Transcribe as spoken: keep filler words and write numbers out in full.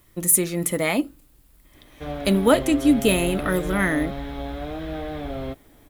decision today? And what did you gain or learn